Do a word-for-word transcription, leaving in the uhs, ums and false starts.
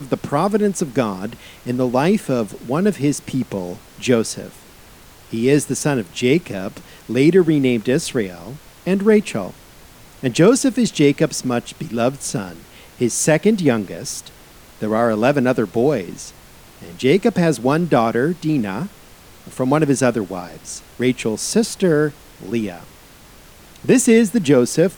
the providence of God in the life of one of his people, Joseph. He is the son of Jacob, later renamed Israel, and Rachel. And Joseph is Jacob's much beloved son, his second youngest. There are eleven other boys, and Jacob has one daughter, Dinah, from one of his other wives, Rachel's sister, Leah. This is the Joseph